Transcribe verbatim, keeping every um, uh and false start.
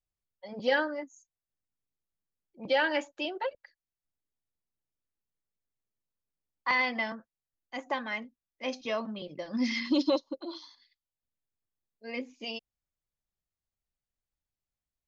John, es- John Steinbeck. Ah, no, está mal. Es John Milton. Pues sí,